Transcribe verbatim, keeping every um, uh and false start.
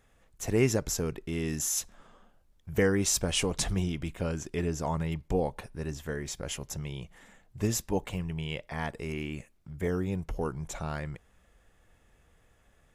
Today's episode is very special to me because it is on a book that is very special to me. This book came to me at a very important time.